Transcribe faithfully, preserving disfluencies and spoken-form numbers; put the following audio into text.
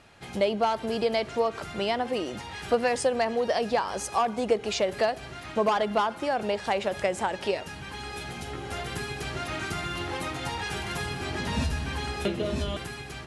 नई बात media network, मियां Naveed, professor Mahmood Ayyaz और दीगर की शिरकत, मुबारकबाद दी और नेक ख्वाहिशात का इजहार किया।